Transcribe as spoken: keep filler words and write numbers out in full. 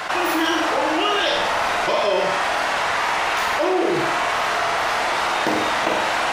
Uh-oh.